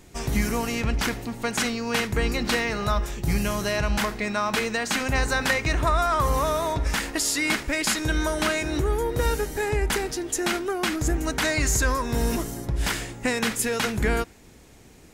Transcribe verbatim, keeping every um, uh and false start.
You don't even trip when friends say you ain't bringing Jay along. You know that I'm working, I'll be there soon as I make it home. Is she patient in my waiting room? Never pay attention to the rumors and what they assume. And until them girls